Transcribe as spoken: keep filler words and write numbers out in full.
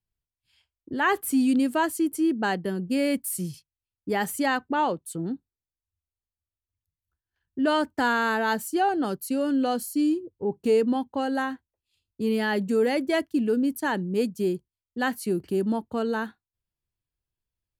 Láti Yunifásítì Ìbàdàn Géètì yà sí apá ọ̀tún. Lọ tààrà sí ọ̀nà tí ó ń lọ sí Òkè Mọ́kọ́lá. Ìrìn-àjò rẹ̀ jẹ́ kìlómítà méje láti Òkè Mọ́kọ́lá.